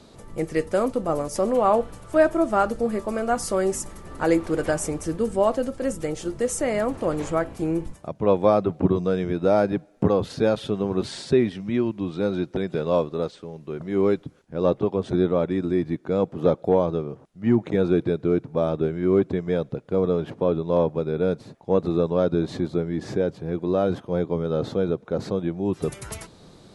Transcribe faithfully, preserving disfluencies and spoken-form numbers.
Entretanto, o balanço anual foi aprovado com recomendações. A leitura da síntese do voto é do presidente do T C E, Antônio Joaquim. Aprovado por unanimidade, processo número seis mil duzentos e trinta e nove, traço um, dois mil e oito. Relator conselheiro Ari Leide Campos, acorda mil quinhentos e oitenta e oito barra dois mil e oito, ementa Câmara Municipal de Nova Bandeirantes, contas anuais do exercício dois mil e sete regulares com recomendações, aplicação de multa.